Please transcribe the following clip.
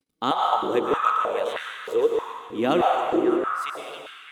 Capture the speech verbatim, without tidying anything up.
আন সমূহে বাকী আছে, য'ত ইয়াৰ